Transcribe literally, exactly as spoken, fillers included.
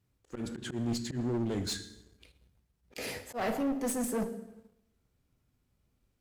difference between these two rulings? So I think this is a